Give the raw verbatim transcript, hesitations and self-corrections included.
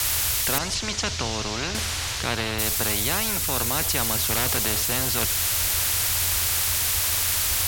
Transmițătorul, care preia informația măsurată de senzor